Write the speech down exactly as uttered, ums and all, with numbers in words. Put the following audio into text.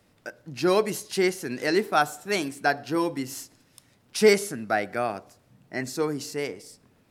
Job is chastened. Eliphaz thinks that Job is chastened by God. And so he says,